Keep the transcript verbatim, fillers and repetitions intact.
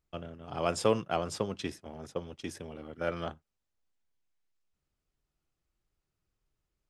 No, no, no, avanzó, avanzó muchísimo, avanzó muchísimo, la verdad, no.